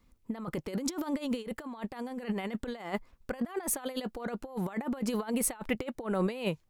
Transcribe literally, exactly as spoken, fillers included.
நமக்கு தெரிஞ்சவங்க இங்க இருக்க மாட்டாங்கங்கிற நினைப்புல பிரதான சாலையில போறப்போ வடை பஜ்ஜி வாங்கி சாப்பிட்டுட்டே போனோமே.